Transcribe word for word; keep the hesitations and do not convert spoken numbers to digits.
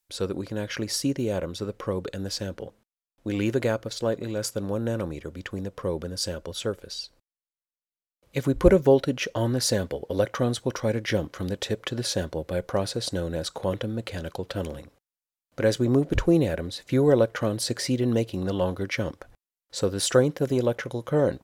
so that we can actually see the atoms of the probe and the sample. We leave a gap of slightly less than one nanometer between the probe and the sample surface. If we put a voltage on the sample, electrons will try to jump from the tip to the sample by a process known as quantum mechanical tunneling. But as we move between atoms, fewer electrons succeed in making the longer jump, so the strength of the electrical current